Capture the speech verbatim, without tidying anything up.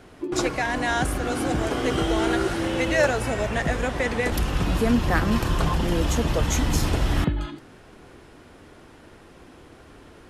Čeká nás rozhovor, Tipton, videorozhovor na Evropě dva. Idem tam niečo točiť.